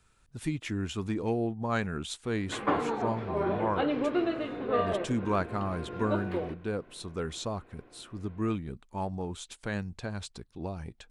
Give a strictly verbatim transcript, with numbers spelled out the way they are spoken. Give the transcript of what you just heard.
The features of the old miner's face were strongly marked, and his two black eyes burned in the depths of their sockets with a brilliant, almost fantastic light.